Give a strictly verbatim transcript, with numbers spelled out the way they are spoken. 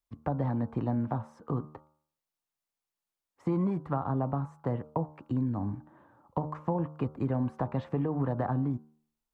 slipade henne till en vass udd. Zenit var alabaster och innom, och folket i de stackars förlorade ali